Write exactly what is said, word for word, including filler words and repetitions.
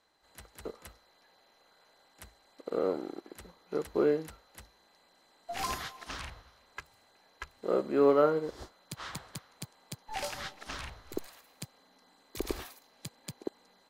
Um, já foi. A violar.